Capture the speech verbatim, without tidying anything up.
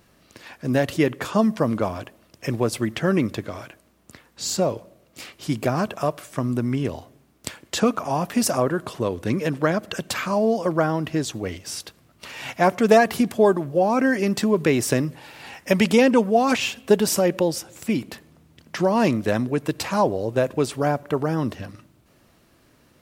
and that he had come from God and was returning to God. So he got up from the meal, took off his outer clothing, and wrapped a towel around his waist. After that, he poured water into a basin and began to wash the disciples' feet, drying them with the towel that was wrapped around him.